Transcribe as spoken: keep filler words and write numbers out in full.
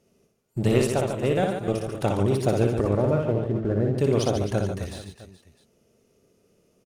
De esta manera, los protagonistas del programa son simplemente los habitantes.